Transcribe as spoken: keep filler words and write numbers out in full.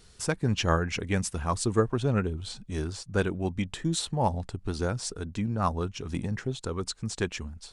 Second charge against the House of Representatives is that it will be too small to possess a due knowledge of the interest of its constituents.